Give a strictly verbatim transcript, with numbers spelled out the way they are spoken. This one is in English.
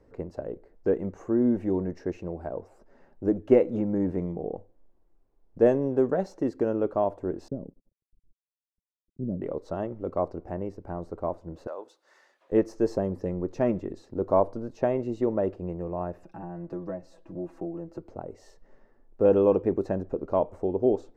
intake that improve your nutritional health, that get you moving more, then the rest is going to look after itself. You know the old saying, look after the pennies, the pounds look after themselves. It's the same thing with changes. Look after the changes you're making in your life and the rest will fall into place. But a lot of people tend to put the cart before the horse.